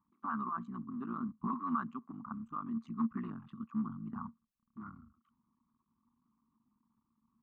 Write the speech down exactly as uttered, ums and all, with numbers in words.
안으로 하시는 분들은 버그만 조금 감수하면 지금 플레이 하셔도 충분합니다. 음.